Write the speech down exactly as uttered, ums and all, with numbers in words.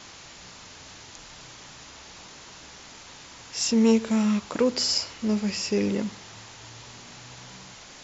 семейка крудс новоселье